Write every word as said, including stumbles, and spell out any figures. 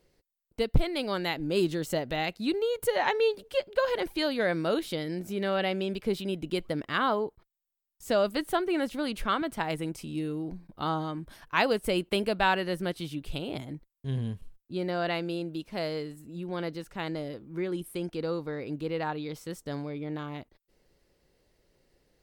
depending on that major setback, you need to, I mean, get, go ahead and feel your emotions, you know what I mean? Because you need to get them out. So if it's something that's really traumatizing to you, um, I would say think about it as much as you can. Mm-hmm. You know what I mean? Because you want to just kind of really think it over and get it out of your system where you're not